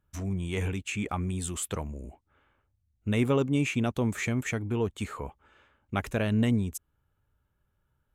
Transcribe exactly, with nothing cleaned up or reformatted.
vůní jehličí a mízu stromů. Nejvelebnější na tom všem však bylo ticho, na které není